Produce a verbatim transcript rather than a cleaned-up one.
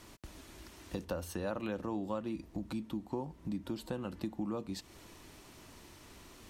eta zeharlerro ugari ukituko dituzten artikuluak izan.